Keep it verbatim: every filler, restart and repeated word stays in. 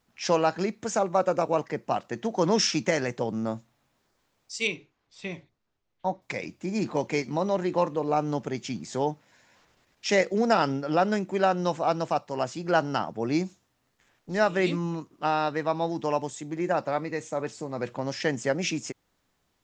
C'ho la clip salvata da qualche parte. Tu conosci Teleton? Sì, sì. Ok, ti dico che, ma non ricordo l'anno preciso. C'è un anno, l'anno in cui l'hanno, hanno fatto la sigla a Napoli. Noi Sì. avremmo- avevamo avuto la possibilità tramite questa persona per conoscenze e amicizie